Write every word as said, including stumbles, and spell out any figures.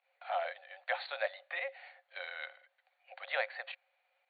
une, une personnalité, euh, on peut dire exceptionnelle.